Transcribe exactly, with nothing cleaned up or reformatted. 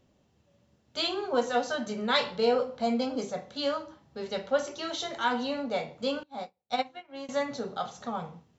Ding was also denied bail pending his appeal, with the prosecution arguing that Ding had every reason to abscond.